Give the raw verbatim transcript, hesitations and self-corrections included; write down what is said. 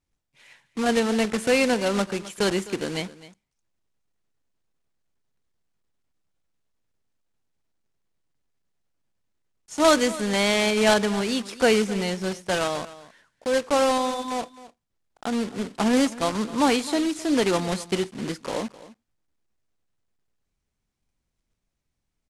まあでもなんかそういうのがうまくいきそうですけどね。そうですね。いや、でもいい機会ですね。そしたら、これから、あの、あれですか、まあ一緒に住んだりはもうしてるんですか？